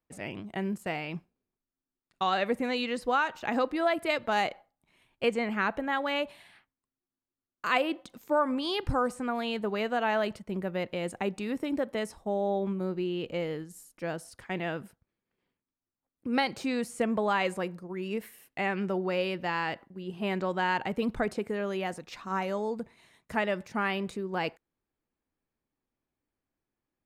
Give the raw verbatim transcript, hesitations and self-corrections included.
and say, oh, everything that you just watched, I hope you liked it, but it didn't happen that way. I, for me personally, the way that I like to think of it is I do think that this whole movie is just kind of meant to symbolize like grief and the way that we handle that. I think particularly as a child, kind of trying to like